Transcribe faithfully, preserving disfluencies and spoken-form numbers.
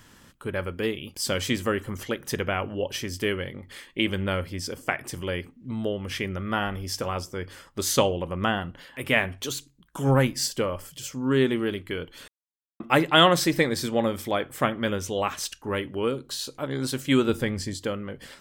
could ever be. So she's very conflicted about what she's doing. Even though he's effectively more machine than man, he still has the, the soul of a man. Again, just great stuff. Just really, really good. I, I honestly think this is one of like Frank Miller's last great works. I think there's a few other things he's done.